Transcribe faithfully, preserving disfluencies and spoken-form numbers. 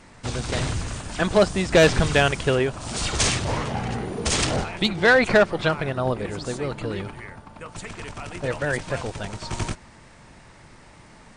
in this game. And plus these guys come down to kill you. Be very careful jumping in elevators, they will kill you. They're very fickle things.